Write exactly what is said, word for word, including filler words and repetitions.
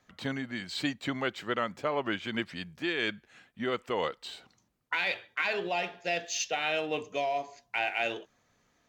opportunity to see too much of it on television. If you did, your thoughts? I I like that style of golf. I, I